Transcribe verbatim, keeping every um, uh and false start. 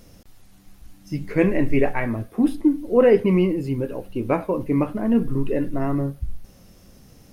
Sie können entweder einmal pusten oder ich nehme Sie mit auf die Wache und wir machen eine Blutentnahme.